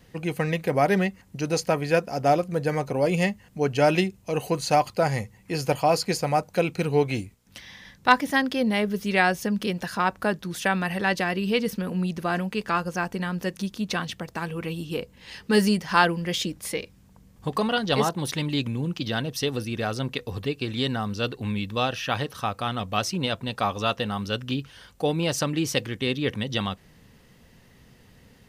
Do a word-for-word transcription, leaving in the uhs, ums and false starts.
की फंडिंग के बारे में जो दस्तावेजात अदालत में जमा करवाई हैं वो जाली और खुद साख्ता हैं। इस दरख्वास्त की समाअत कल फिर होगी। पाकिस्तान के नए वज़ीर आज़म के इंतखाब का दूसरा मरहला जारी है, जिसमें उम्मीदवारों के कागजात नामजदगी की जांच पड़ताल हो रही है। मज़ीद हारून रशीद से। हुक्मरान जमात मुस्लिम लीग नून की जानिब से वज़ीर आज़म के ओहदे के लिए नामजद उम्मीदवार शाहिद खाकान अब्बासी ने अपने कागजात नामजदगी कौमी असम्बली सेक्रेटेरिएट में जमा